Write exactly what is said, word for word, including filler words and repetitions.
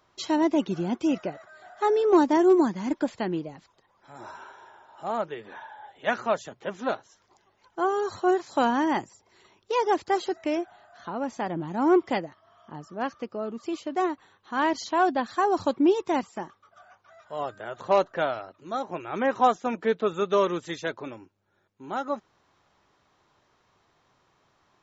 شود اگریت دیرگد. همین مادر و مادر گفته میرفت. ها دیگه یک خواشه طفل است. آه خورد خواه است. یک هفته شد که خواه سر مرام کده. از وقت که عروسی شده هر شو ده خواه خود میترسه. عادت خود کرد. من خود نمیخواستم که تو زود عروسی شکنم. ما گفت